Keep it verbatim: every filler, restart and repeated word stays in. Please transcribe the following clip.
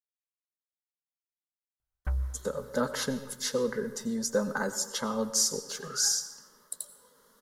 The abduction of children to use them as child soldiers.